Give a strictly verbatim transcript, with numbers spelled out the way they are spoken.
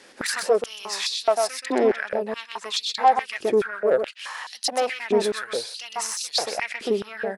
For several days she felt so tired and unhappy that she could hardly get through her work, and to make matters worse, Dennis scarcely ever came near her.